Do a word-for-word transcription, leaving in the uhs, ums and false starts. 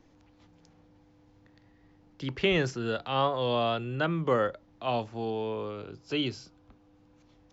depends on a number of these.